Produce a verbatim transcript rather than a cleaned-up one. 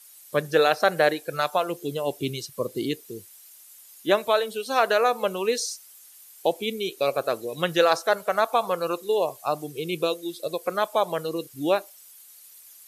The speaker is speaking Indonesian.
penjelasan dari kenapa lu punya opini seperti itu. Yang paling susah adalah menulis opini kalau kata gue. Menjelaskan kenapa menurut lu album ini bagus. Atau kenapa menurut gue